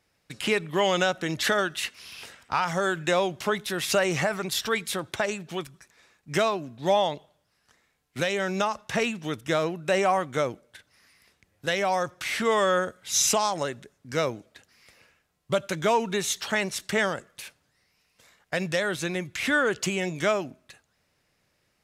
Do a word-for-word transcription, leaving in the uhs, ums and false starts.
a kid growing up in church, I heard the old preacher say, heaven's streets are paved with gold. Wrong. They are not paved with gold. They are gold. They are pure, solid gold. But the gold is transparent. And there's an impurity in gold.